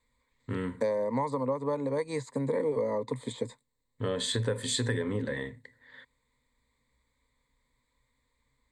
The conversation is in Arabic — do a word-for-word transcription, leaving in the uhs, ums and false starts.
امم. آه معظم الوقت بقى اللي باجي اسكندريه بيبقى على طول في الشتاء. الشتاء، في الشتاء جميلة يعني.